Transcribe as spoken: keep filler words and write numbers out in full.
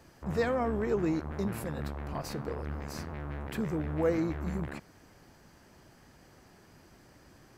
There are really infinite possibilities to the way you can